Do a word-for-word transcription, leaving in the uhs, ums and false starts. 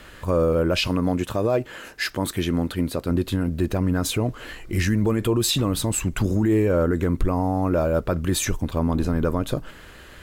Euh, l'acharnement du travail, je pense que j'ai montré une certaine dé- détermination et j'ai eu une bonne étoile aussi dans le sens où tout roulait, euh, le game plan, la, la pas de blessure contrairement à des années d'avant et tout ça.